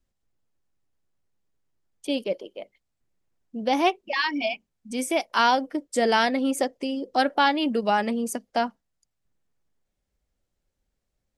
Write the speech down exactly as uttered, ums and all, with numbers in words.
ठीक है ठीक है। वह क्या है जिसे आग जला नहीं सकती और पानी डुबा नहीं सकता?